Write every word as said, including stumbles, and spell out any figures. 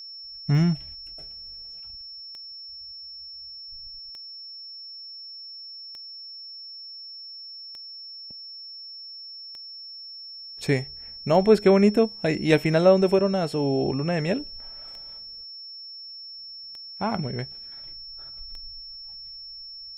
Mm, sí. No, pues qué bonito. Ay, ¿y al final a dónde fueron a su luna de miel? Ah, muy bien.